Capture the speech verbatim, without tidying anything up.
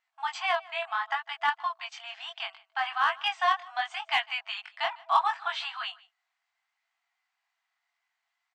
मुझे अपने माता पिता को पिछले वीकेंड परिवार के साथ मजे करते देखकर बहुत खुशी हुई।